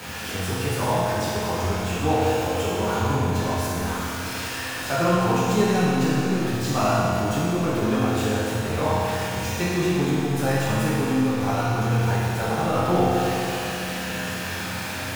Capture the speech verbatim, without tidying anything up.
계속해서 같이 거주를 주시고 업적으로 가도 문제가 없습니다. 자, 그럼 거주지에 대한 문제는 끝냈지만 보증금을 돌려받으셔야 할 텐데요. 주택도시보증공사의 전세보증금 반환금을 가입했다고 하더라도